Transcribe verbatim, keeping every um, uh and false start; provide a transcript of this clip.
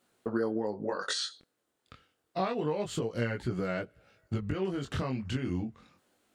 the real world works. I would also add to that, the bill has come due